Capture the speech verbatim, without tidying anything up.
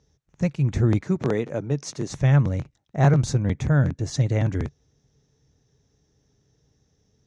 Thinking to recuperate amidst his family, Adamson returned to Saint Andrews.